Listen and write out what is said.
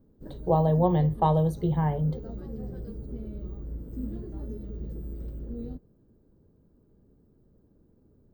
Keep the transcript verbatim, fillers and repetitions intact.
while a woman follows behind.